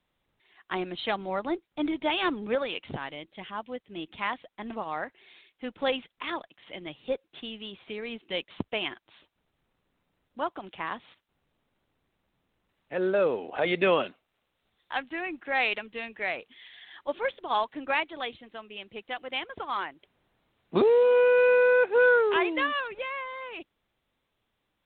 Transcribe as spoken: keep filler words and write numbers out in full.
I am Michelle Moreland, and today I'm really excited to have with me Cas Anvar, who plays Alex in the hit T V series The Expanse. Welcome, Cas. Hello. How you doing? I'm doing great. I'm doing great. Well, first of all, congratulations on being picked up with Amazon. Woo-hoo! I know. Yay!